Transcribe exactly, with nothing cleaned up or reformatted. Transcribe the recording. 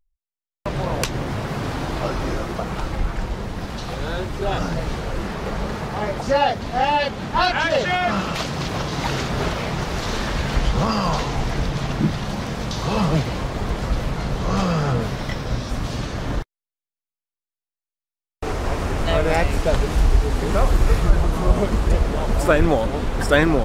All right, set, and action! action. Oh. Oh. Stay in one. Stay in one.